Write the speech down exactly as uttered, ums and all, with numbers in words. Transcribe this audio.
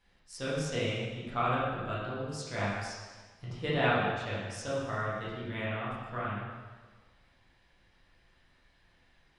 So saying, he caught up a bundle of straps and hit out at Jem so hard that he ran off crying.